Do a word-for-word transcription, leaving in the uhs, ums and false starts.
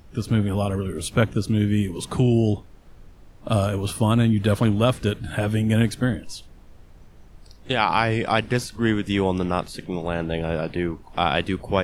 this movie a lot. I really respect this movie. It was cool. Uh, it was fun, and you definitely left it having an experience. Yeah, I, I disagree with you on the not sticking the landing. I, I do I do quite